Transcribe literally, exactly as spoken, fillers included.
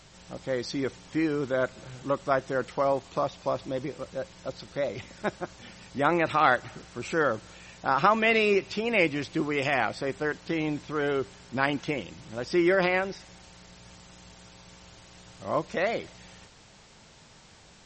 Okay, see a few that look like they're twelve plus plus. Maybe that's okay. Young at heart, for sure. Uh, how many teenagers do we have? Say thirteen through nineteen. Let's see your hands. Okay.